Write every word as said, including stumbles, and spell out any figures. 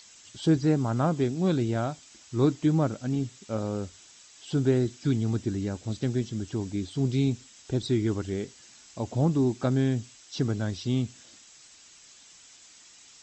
Soze Manabe Ngulia, Lord Tumor, Ani Sube Junimutilia, Constant Chimichogi, Sundi, Pepsi Yovere, a Kondo Kamu Chibanashin.